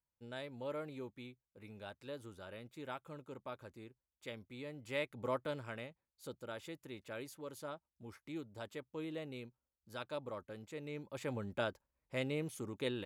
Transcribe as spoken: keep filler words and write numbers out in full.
केन्नाय मरण येवपी रिंगांतल्या झुजाऱ्यांची राखण करपा खातीर चॅम्पियन जॅक ब्रॉटन हाणें सतराशें त्रेचाळीस वर्सा मुष्टियुध्दाचे पयले नेम, जाका ब्रॉटनचे नेम अशें म्हण्टात, हे नेम सुरू केल्ले.